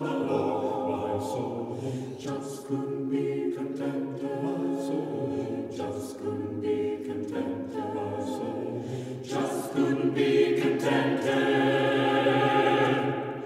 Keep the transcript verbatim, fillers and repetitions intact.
My soul just couldn't be contented. My soul just couldn't be contented. My soul just couldn't be contented.